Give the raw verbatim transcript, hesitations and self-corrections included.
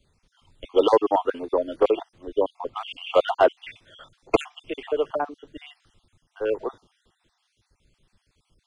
انقلاب ما به نظام داشت نظام مدنی شده هست که اشاره فرمودید